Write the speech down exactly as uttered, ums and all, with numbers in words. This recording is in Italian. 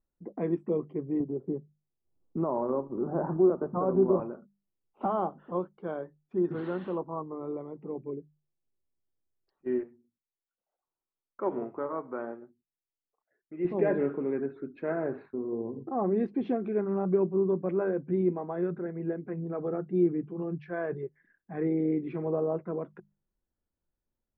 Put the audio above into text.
Hai visto qualche video, sì. No, lo- a Budapest No, era dico... uguale. Ah, ok. Sì, solitamente lo fanno nelle metropoli. Sì. Comunque va bene. Mi dispiace Comunque. per quello che ti è successo. No, mi dispiace anche che non abbiamo potuto parlare prima, ma io tra i mille impegni lavorativi, tu non c'eri, eri, diciamo, dall'altra parte